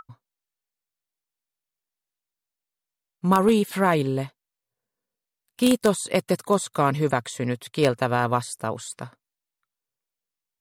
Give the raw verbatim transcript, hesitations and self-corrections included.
Marie Fraille. Kiitos, ettet koskaan hyväksynyt kieltävää vastausta.